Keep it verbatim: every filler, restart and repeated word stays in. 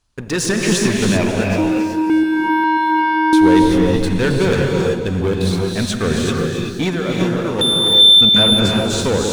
A disinterested benevolence sways people to their good, than whips and scourges, either of the literal, the metaphysical source.